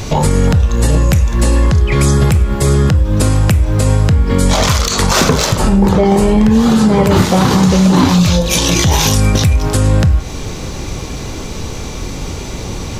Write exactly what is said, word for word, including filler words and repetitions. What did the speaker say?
And then, meron pa akong binigyan ng isa.